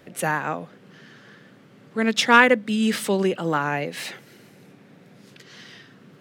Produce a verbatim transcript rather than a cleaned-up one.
Tao. We're going to try to be fully alive.